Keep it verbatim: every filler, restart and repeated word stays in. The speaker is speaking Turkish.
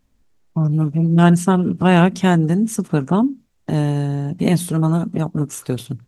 Anladım. Yani sen bayağı kendin sıfırdan eee, bir enstrümanı yapmak istiyorsun.